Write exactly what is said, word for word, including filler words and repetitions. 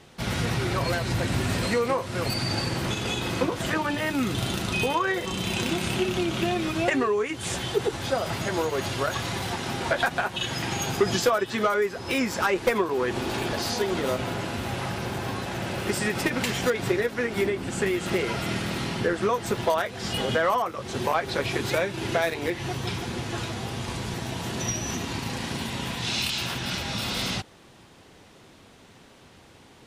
You're not allowed to take pictures. You're not filming. I'm not filming him, boy. Hemorrhoids. Shut up. Hemorrhoids, Brett. We've decided Jimbo is is a hemorrhoid. A singular. This is a typical street scene. Everything you need to see is here. There's lots of bikes, or there are lots of bikes, I should say. Bad English.